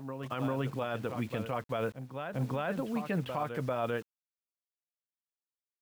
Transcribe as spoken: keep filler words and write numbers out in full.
I'm really glad, I'm really glad that we can talk about it. I'm glad, I'm glad that we can talk about it